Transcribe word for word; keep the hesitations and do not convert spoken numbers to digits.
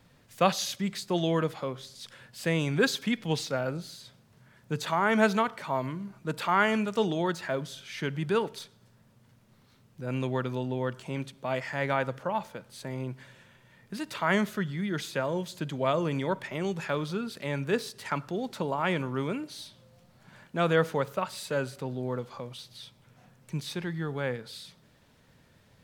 Thus speaks the Lord of hosts, saying, this people says, the time has not come, the time that the Lord's house should be built. Then the word of the Lord came by Haggai the prophet, saying, is it time for you yourselves to dwell in your paneled houses, and this temple to lie in ruins? Now therefore, thus says the Lord of hosts, consider your ways.